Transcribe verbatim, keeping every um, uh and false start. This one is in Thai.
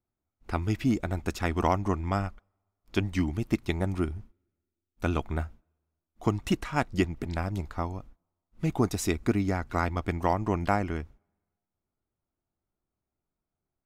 ทำให้พี่อนันตชัยร้อนรนมากจนอยู่ไม่ติดอย่างนั้นหรือตลกนะคนที่ธาตุเย็นเป็นน้ำอย่างเขาอะไม่ควรจะเสียกริยากลายมาเป็นร้อนรนได้เลย